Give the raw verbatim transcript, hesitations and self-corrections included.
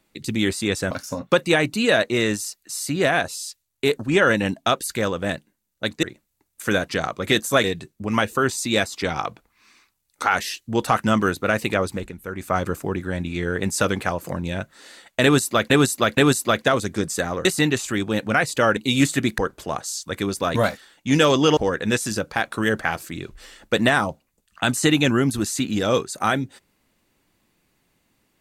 to be your C S M. Excellent. But the idea is C S, it, we are in an upscale event, like for that job. Like it's like when my first C S job, gosh, we'll talk numbers, but I think I was making thirty-five or forty grand a year in Southern California. And it was like, it was like, it was like, that was a good salary. This industry, when, when I started, it used to be Port Plus. Like it was like, right. you know, a little port, and this is a pat career path for you. But now I'm sitting in rooms with C E Os. I'm